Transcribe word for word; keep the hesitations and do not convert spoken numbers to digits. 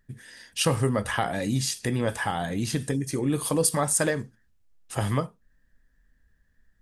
شهر ما تحققيش، التاني ما تحققيش، التالت يقول لك خلاص مع السلامة. فاهمة؟